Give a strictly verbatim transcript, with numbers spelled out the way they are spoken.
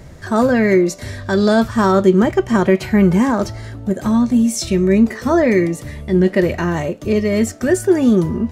Colors. I love how the mica powder turned out with all these shimmering colors. And look at the eye. It is glistening.